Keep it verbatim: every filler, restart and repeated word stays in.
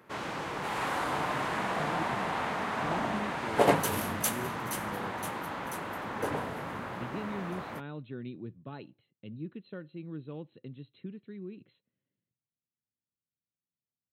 Begin your new smile journey with Byte, and you could start seeing results in just two to three weeks.